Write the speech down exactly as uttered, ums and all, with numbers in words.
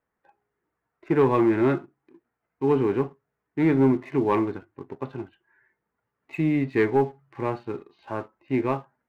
t로 가면은 요거죠, 그죠? 여기 넣으면 t로 구하는 거죠. 똑같잖아요. t제곱 플러스 사 t가